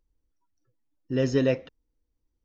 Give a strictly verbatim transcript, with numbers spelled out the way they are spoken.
Les électeurs